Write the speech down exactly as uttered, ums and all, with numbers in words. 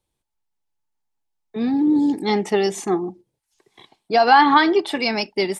Hımm, enteresan. Ya, ben hangi tür yemekleri